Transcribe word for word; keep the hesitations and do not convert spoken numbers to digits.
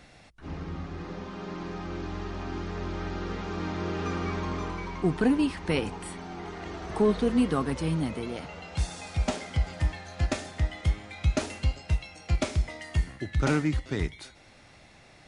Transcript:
U prvih pet. Kulturni događaj nedelje. U prvih pet.